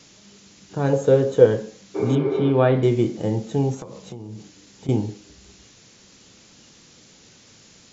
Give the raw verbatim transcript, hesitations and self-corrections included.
Tan Ser Cher Lim Chee Wai David and Chng Seok Tin